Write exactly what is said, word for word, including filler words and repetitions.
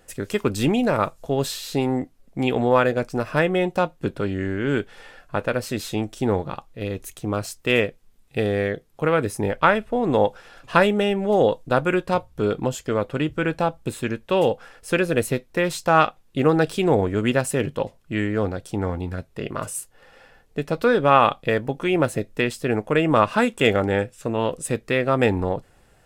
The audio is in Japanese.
ですけど、結構地味な更新に思われがちな背面タップという新しい新機能が、えー、つきまして、えー、これはですね iPhone の背面をダブルタップもしくはトリプルタップするとそれぞれ設定したいろんな機能を呼び出せるというような機能になっています。で、例えば、えー、僕今設定してるのこれ今背景がねその設定画面の